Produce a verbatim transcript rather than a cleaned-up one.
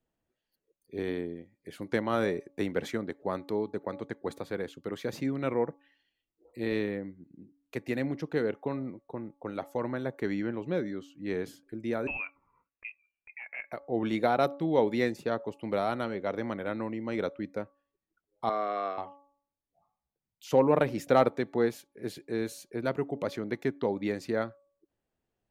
eh, es un tema de, de inversión, de cuánto, de cuánto te cuesta hacer eso. Pero sí ha sido un error eh, que tiene mucho que ver con, con, con la forma en la que viven los medios, y es el día de obligar a tu audiencia acostumbrada a navegar de manera anónima y gratuita a solo a registrarte, pues es, es, es la preocupación de que tu audiencia